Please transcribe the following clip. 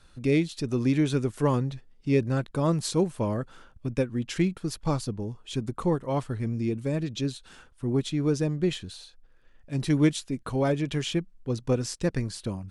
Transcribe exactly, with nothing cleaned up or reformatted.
Engaged to the leaders of the Fronde, he had not gone so far but that retreat was possible should the court offer him the advantages for which he was ambitious, and to which the coadjutorship was but a stepping-stone.